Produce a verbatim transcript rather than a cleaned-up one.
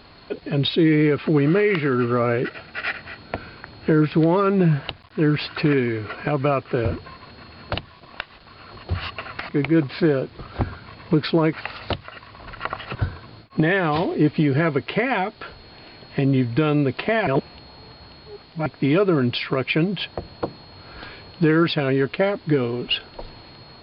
and see if we measured right. There's one, there's two. How about that? A good fit. Looks like. Now, if you have a cap and you've done the cap like the other instructions, there's how your cap goes.